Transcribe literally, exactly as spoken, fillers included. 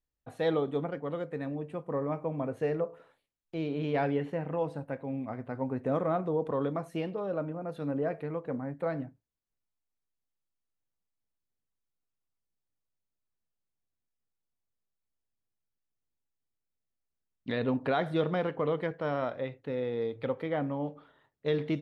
Marcelo, yo me recuerdo que tenía muchos problemas con Marcelo y, y había ese roce hasta con, hasta con Cristiano Ronaldo, hubo problemas siendo de la misma nacionalidad, que es lo que más extraña. Era un crack, yo me recuerdo que hasta, este, creo que ganó el título